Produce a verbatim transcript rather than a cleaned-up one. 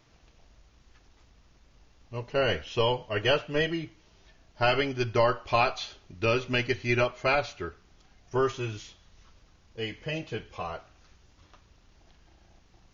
Okay, so I guess maybe having the dark pots does make it heat up faster versus a painted pot.